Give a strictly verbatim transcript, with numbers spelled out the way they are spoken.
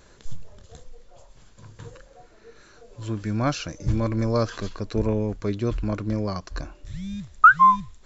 зубы маша и мармеладка которого пойдет мармеладка